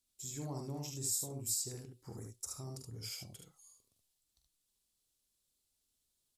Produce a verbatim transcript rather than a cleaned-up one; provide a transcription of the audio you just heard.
illusion, un ange descend du ciel pour étreindre le chanteur.